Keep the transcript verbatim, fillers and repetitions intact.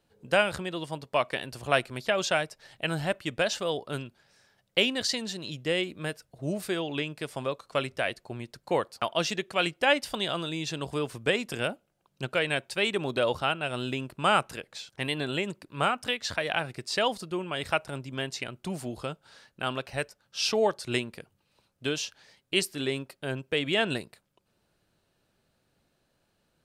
daar een gemiddelde van te pakken en te vergelijken met jouw site. En dan heb je best wel een enigszins een idee met hoeveel linken van welke kwaliteit kom je tekort. Nou, als je de kwaliteit van die analyse nog wil verbeteren, dan kan je naar het tweede model gaan, naar een linkmatrix. En in een linkmatrix ga je eigenlijk hetzelfde doen, maar je gaat er een dimensie aan toevoegen, namelijk het soort linken. Dus is de link een P B N-link?